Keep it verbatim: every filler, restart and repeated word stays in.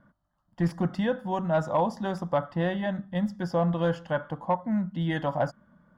Diskutiert wurden als Auslöser Bakterien, insbesondere Streptokokken, die jedoch als